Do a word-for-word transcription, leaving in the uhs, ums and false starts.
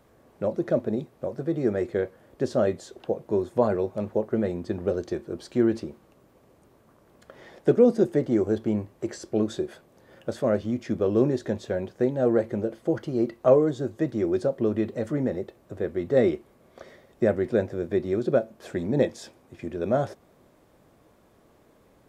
Not the company, not the video maker, decides what goes viral and what remains in relative obscurity. The growth of video has been explosive. As far as YouTube alone is concerned, they now reckon that forty-eight hours of video is uploaded every minute of every day. The average length of a video is about three minutes. If you do the math,